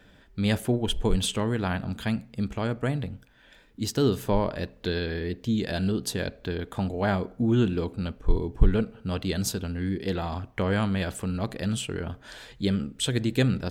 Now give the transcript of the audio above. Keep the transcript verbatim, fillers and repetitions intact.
mere fokus på en storyline omkring employer branding, i stedet for at øh, de er nødt til at øh, konkurrere udelukkende på, på løn, når de ansætter nye, eller døjer med at få nok ansøgere, jamen så kan de gennem deres